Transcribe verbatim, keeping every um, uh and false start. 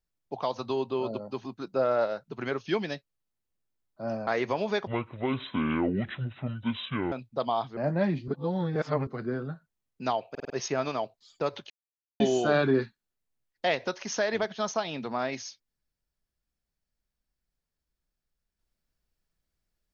por causa do, do, é. do, do, da, do primeiro filme, né? É. Aí vamos ver como é que vai ser. É o último filme desse ano. Da Marvel. É, né? Não ia saber depois dele, né? Não, esse ano não. Tanto que. Que o... série. É, tanto que série vai continuar saindo, mas.